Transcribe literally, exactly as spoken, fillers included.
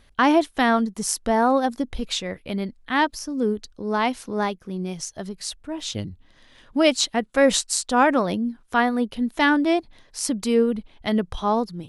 I had found the spell of the picture in an absolute lifelikeliness of expression, which, at first startling, finally confounded, subdued, and appalled me.